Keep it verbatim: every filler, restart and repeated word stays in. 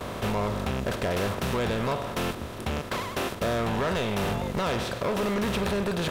Maar even kijken, hoe heet het map? Uh, running, nice, over een minuutje begint het, dus